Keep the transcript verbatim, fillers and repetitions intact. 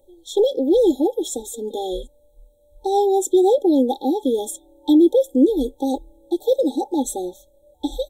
She might really hurt herself someday. I was belaboring the obvious, and we both knew it, but I couldn't help myself. Uh-huh.